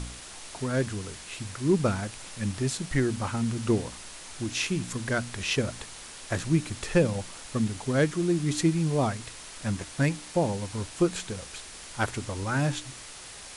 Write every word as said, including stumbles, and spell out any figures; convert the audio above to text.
Gradually, she drew back and disappeared behind the door, which she forgot to shut, as we could tell from the gradually receding light and the faint fall of her footsteps after the last